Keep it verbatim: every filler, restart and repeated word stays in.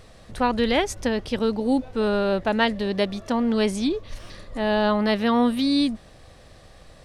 Territoire de l'Est qui regroupe euh, pas mal de, d'habitants de Noisy. Euh, on avait envie